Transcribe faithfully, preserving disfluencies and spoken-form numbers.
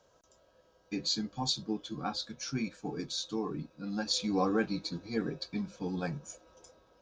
It's impossible to ask a tree for its story unless you are ready to hear it in full length.